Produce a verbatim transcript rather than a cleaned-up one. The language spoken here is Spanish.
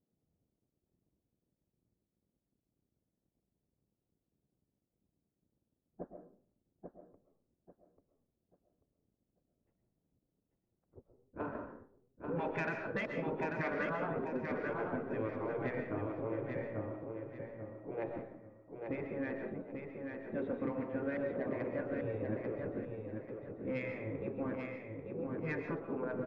Mocarate, mocarate, mocarate, movimiento, movimiento, sí, sí, de hecho, sí, sí, sí, de hecho, yo sufro mucho de eso, de eso, de eso, y pues, y pues, y es costumbre.